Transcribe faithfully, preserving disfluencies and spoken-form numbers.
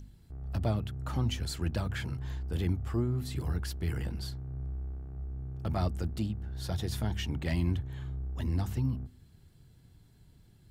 About conscious reduction that improves your experience. About the deep satisfaction gained when nothing